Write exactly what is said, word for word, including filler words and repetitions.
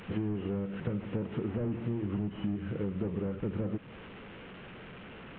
że ten sport zaistnieje i wróci w dobre tradycje.